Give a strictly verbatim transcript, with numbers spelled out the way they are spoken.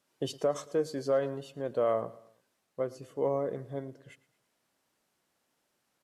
Ich dachte, Sie seien nicht mehr da, weil Sie vorher im Hemd gestanden haben.